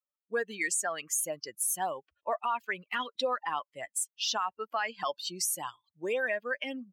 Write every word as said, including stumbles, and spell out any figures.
Whether you're selling scented soap or offering outdoor outfits, Shopify helps you sell. Wherever and